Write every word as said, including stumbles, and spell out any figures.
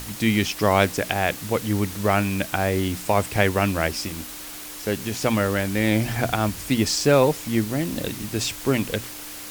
do your strides at what you would run a five K run race in. So just somewhere around there. Um, for yourself, you ran the sprint at